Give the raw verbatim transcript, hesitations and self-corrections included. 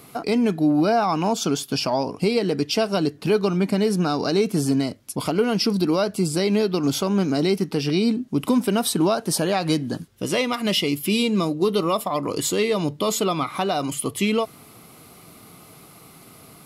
ان جواه عناصر استشعار هي اللي بتشغل التريجر ميكانيزم او آلية الزنات. وخلونا نشوف دلوقتي ازاي نقدر نصمم آلية التشغيل وتكون في نفس الوقت سريعة جدا. فزي ما احنا شايفين موجود الرافعة الرئيسية متصلة مع حلقة مستطيلة